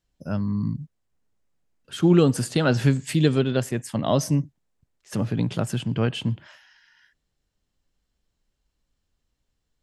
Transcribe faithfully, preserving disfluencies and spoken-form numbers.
ähm, Schule und System, also für viele würde das jetzt von außen, ich sag mal für den klassischen Deutschen,